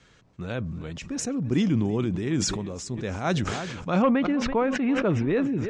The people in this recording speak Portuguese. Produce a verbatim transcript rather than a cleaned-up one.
Né? A gente percebe o brilho no olho deles quando o assunto é rádio, mas realmente eles correm esse risco às vezes.